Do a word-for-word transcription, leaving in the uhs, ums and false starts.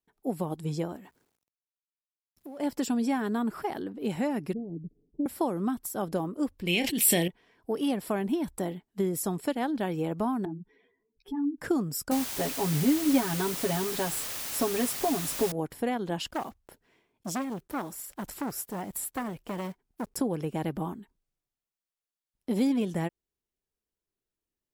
och vad vi gör. Och eftersom hjärnan själv i hög grad har formats av de upplevelser och erfarenheter vi som föräldrar ger barnen, kan kunskaper om hur hjärnan förändras som respons på vårt föräldraskap hjälpa oss att fostra ett starkare och tåligare barn. Vi vill där